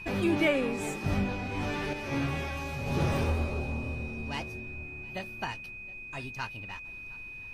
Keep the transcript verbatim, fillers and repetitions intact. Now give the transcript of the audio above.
few days. What the fuck are you talking about?